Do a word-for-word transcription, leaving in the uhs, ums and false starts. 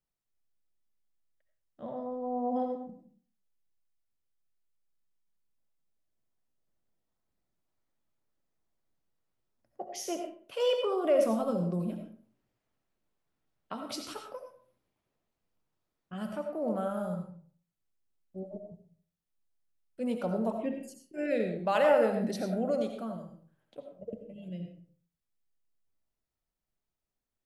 어, 혹시 테이블에서 하는 운동이야? 아, 혹시 탁구? 아, 탁구구나. 오. 그러니까 뭔가 규칙을 말해야 되는데 잘 모르니까 조금 어렵네.